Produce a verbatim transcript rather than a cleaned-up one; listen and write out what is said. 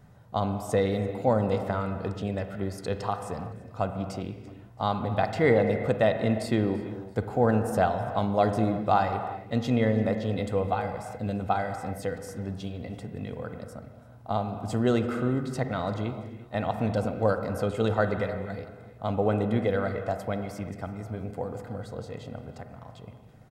Um, say in corn, they found a gene that produced a toxin called B T. Um, in bacteria, they put that into the corn cell, um, largely by engineering that gene into a virus, and then the virus inserts the gene into the new organism. Um, it's a really crude technology, and often it doesn't work, and so it's really hard to get it right. Um, but when they do get it right, that's when you see these companies moving forward with commercialization of the technology.